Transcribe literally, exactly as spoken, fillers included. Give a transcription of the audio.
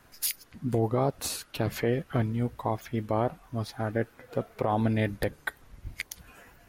Bogart's Cafe, a new coffee bar, was added to the promenade deck.